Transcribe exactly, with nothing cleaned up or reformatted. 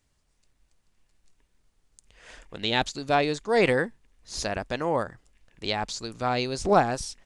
When the absolute value is greater, set up an OR. The absolute value is less,